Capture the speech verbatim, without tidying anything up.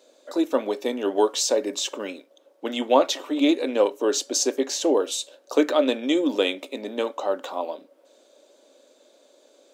directly from within your Works Cited screen. When you want to create a note for a specific source, click on the New link in the Note Card column.